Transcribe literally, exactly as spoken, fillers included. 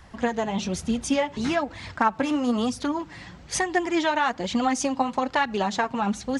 Încredere în justiție. Eu, ca prim-ministru, sunt îngrijorată și nu mă simt confortabilă, așa cum am spus.